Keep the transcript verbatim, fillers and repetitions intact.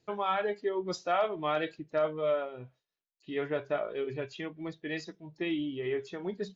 uma área que eu gostava, uma área que estava, que eu já, ta- eu já tinha alguma experiência com T I, aí eu tinha muita